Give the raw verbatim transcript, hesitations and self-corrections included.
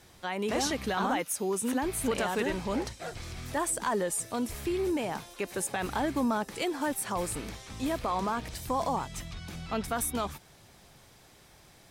Reiniger, Wäscheklammer, Arbeitshosen, Pflanzenerde, Futter für den Hund. Das alles und viel mehr gibt es beim Algomarkt in Holzhausen. Ihr Baumarkt vor Ort. Und was noch